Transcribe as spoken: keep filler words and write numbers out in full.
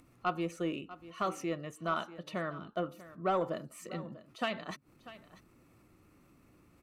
obviously, obviously halcyon is not halcyon a term not of a term relevance, relevance in China. China.